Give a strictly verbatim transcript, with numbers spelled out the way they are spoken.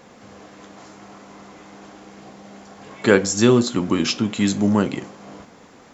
как сделать любые штуки из бумаги